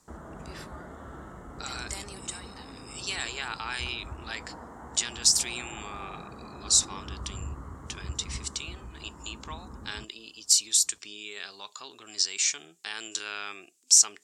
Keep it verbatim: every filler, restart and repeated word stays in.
before, uh, and then you joined them? Yeah, yeah, I, like, GenderStream uh, was founded in twenty fifteen in Dnipro, and it's used to be a local organization, and um, some